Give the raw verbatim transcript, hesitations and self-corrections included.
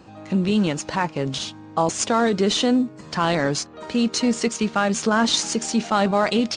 Convenience package, All-Star Edition, tires, P two sixty-five slash sixty-five R eighteen.